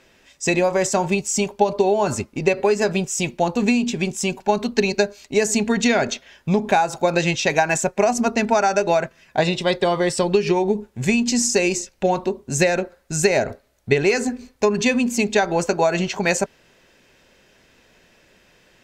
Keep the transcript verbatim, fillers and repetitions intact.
Seria a versão vinte e cinco ponto onze e depois a vinte e cinco ponto vinte, vinte e cinco ponto trinta e assim por diante. No caso, quando a gente chegar nessa próxima temporada agora, a gente vai ter uma versão do jogo vinte e seis ponto zero zero, beleza? Então no dia vinte e cinco de agosto agora a gente começa